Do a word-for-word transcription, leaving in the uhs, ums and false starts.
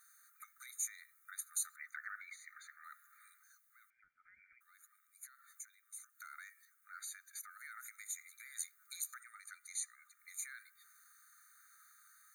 Responsabilità gravissima, secondo me, cioè di non sfruttare un asset straordinario che invece gli inglesi, gli spagnoli tantissimo negli ultimi dieci anni